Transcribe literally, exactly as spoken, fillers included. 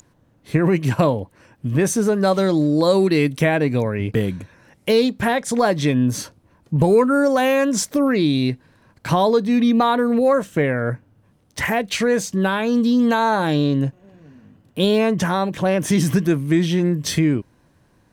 Here we go. This is another loaded category. Big. Apex Legends, Borderlands three, Call of Duty Modern Warfare, Tetris ninety-nine, and Tom Clancy's The Division two.